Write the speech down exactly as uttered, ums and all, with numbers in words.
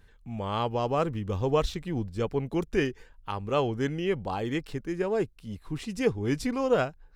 মা-বাবার বিবাহবার্ষিকী উদযাপন করতে আমরা ওদের নিয়ে বাইরে খেতে যাওয়ায় কি খুশি যে হয়েছিল ওরা!